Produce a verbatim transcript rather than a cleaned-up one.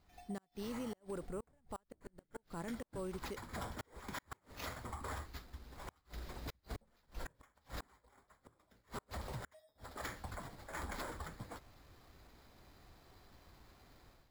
நான் டிவியில ஒரு ப்ரோக்ராம் பார்த்துட்டு இருந்தப்போ கரண்ட் போயிடுச்சு.